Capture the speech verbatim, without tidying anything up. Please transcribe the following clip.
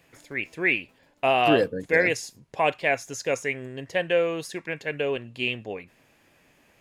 Three, three. Uh, three I think, various yeah. podcasts discussing Nintendo, Super Nintendo, and Game Boy